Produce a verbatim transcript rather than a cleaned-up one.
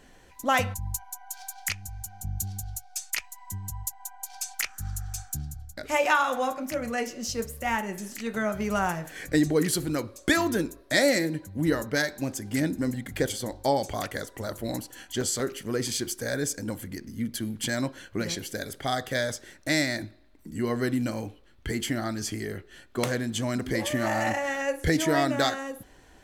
Like, hey y'all, welcome to Relationship Status. This is your girl V Live. And your boy Yusuf in the building. And we are back once again. Remember, you can catch us on all podcast platforms. Just search Relationship Status. And don't forget the YouTube channel, Relationship okay. Status Podcast. And you already know, Patreon is here. Go ahead and join the Patreon. Yes, Patreon. Join us.